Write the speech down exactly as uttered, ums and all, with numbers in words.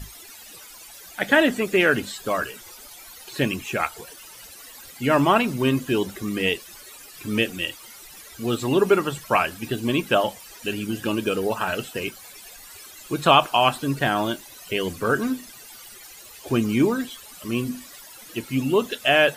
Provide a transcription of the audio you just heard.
I kind of think they already started sending Shockwave. The Armani Winfield commit commitment was a little bit of a surprise because many felt that he was going to go to Ohio State with top Austin talent Caleb Burton, Quinn Ewers. I mean, if you look at